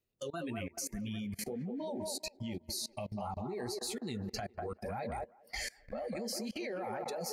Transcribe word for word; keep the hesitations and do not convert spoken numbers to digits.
eliminates the need for most use of Model Years, certainly in the type of work that I do. Well, you'll see here, I just